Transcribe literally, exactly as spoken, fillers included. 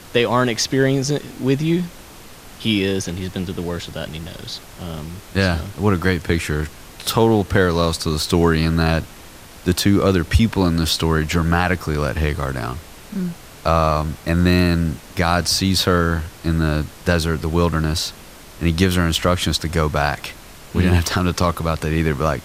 they aren't experiencing it with you, he is, and he's been through the worst of that, and he knows. Um, yeah, so. What a great picture. Total parallels to the story in that the two other people in this story dramatically let Hagar down. Mm. Um, and then God sees her in the desert, the wilderness, and he gives her instructions to go back. We mm. didn't have time to talk about that either, but like,